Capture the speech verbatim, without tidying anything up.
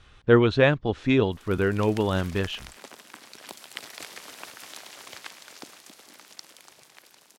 There was ample field for their noble ambition.